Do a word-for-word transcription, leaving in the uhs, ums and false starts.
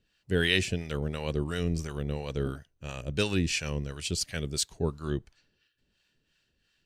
variation. There were no other runes. There were no other uh, abilities shown. There was just kind of this core group.